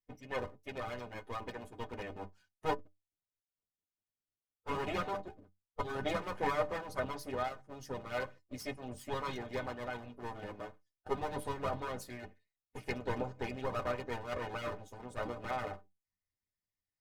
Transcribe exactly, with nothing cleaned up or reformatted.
tiene, tiene años en esto antes que nosotros creemos. Podríamos, podríamos quedar pensando si va a funcionar y si funciona y el día de mañana hay un problema. ¿Cómo nosotros vamos a decir? Es que no tenemos técnicos capaz que te van a arreglar, nosotros no sabemos nada.